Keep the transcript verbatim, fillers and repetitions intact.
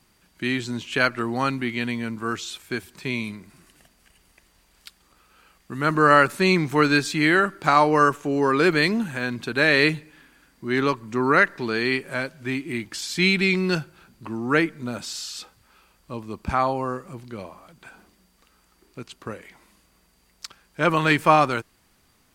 Ephesians chapter one, beginning in verse fifteen. Remember our theme for this year, Power for Living, and today we look directly at the exceeding greatness of the power of God. Let's pray. Heavenly Father,